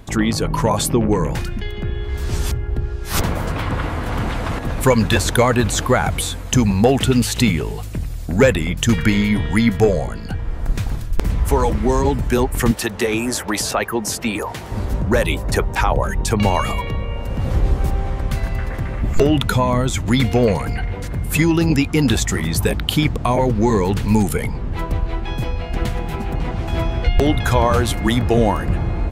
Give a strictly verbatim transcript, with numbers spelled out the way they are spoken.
industries across the world. From discarded scraps to molten steel, ready to be reborn. For a world built from today's recycled steel, ready to power tomorrow. Old cars reborn, fueling the industries that keep our world moving. Old cars reborn,